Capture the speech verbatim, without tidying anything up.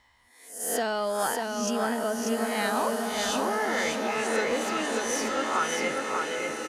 So, so do you want to go through now? Sure, yeah. So this was super fun.